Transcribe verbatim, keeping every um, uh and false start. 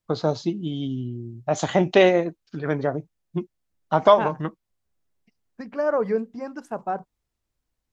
cosas así, y a esa gente le vendría bien. A todos, Ah, ¿no? sí, claro, yo entiendo esa parte.